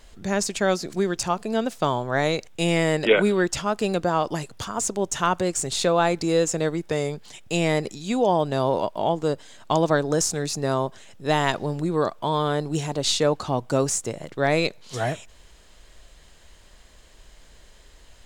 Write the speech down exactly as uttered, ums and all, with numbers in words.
Pastor Charles, we were talking on the phone, right? And yeah. we were talking about like possible topics and show ideas and everything. And you all know, all the all of our listeners know that when we were on, we had a show called Ghosted, right? Right.